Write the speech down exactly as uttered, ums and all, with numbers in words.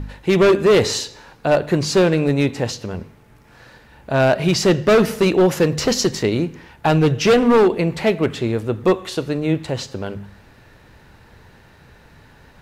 He wrote this uh, concerning the New Testament. Uh, he said, both the authenticity and the general integrity of the books of the New Testament